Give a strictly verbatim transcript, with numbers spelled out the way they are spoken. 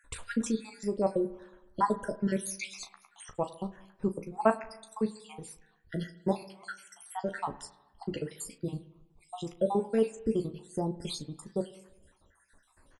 twenty years ago, I got most who had worked for years and had not sell out and go to Sydney. It had always been his ambition to live.